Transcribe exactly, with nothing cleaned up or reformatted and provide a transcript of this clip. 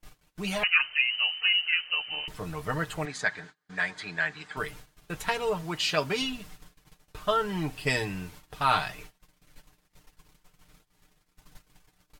We have from November twenty-second, nineteen ninety-three, the title of which shall be Pumpkin Pie.